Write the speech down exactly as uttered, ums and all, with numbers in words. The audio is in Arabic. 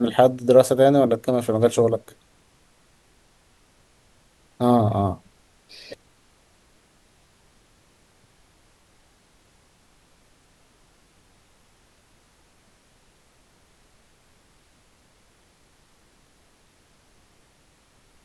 لحد دراسة تاني ولا تكمل في مجال شغلك؟ اه اه.